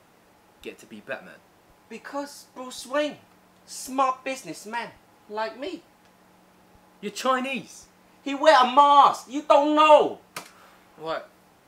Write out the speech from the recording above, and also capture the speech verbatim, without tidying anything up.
get to be Batman? Because Bruce Wayne, smart businessman like me. You're Chinese. He wear a mask. You don't know. What?